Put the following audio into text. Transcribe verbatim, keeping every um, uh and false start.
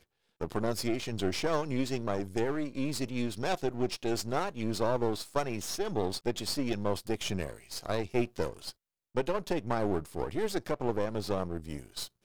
The pronunciations are shown using my very easy-to-use method, which does not use all those funny symbols that you see in most dictionaries. I hate those. But don't take my word for it. Here's a couple of Amazon reviews.